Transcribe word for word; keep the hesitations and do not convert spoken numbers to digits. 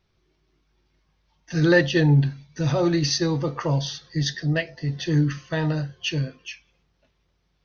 The legend "The Holy Silver Cross" is connected to Fana Church.